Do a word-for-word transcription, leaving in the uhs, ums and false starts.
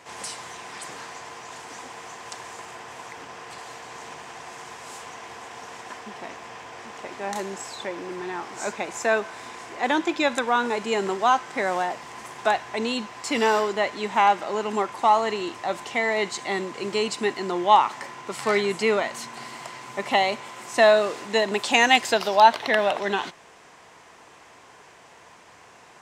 Okay. Okay, go ahead and straighten them out. Okay, so I don't think you have the wrong idea on the walk pirouette, but I need to know that you have a little more quality of carriage and engagement in the walk before you do it. Okay, so the mechanics of the walk pirouette were not